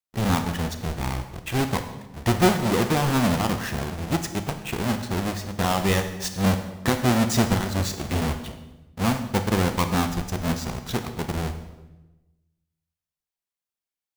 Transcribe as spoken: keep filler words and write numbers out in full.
tu náboženskou válku. Čili to dvojí obléhání Maroše vždycky tak či onak souvisí právě s tím katolíci versus idioti. No, poprvé patnáct set sedmdesát tři a poprvé